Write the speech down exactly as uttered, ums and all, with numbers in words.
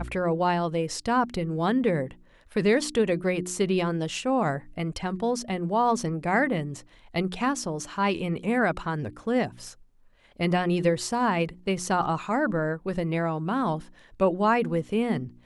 After a while they stopped and wondered, for there stood a great city on the shore, and temples and walls and gardens, and castles high in air upon the cliffs. And on either side they saw a harbor with a narrow mouth, but wide within,